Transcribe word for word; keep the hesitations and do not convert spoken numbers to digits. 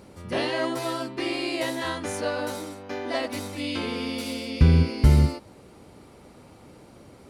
There will be an answer, let it be.